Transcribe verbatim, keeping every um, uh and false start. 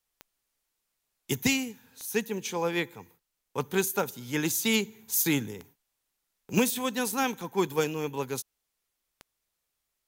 И ты с этим человеком, вот представьте, Елисей с Илией. Мы сегодня знаем, какое двойное благословение.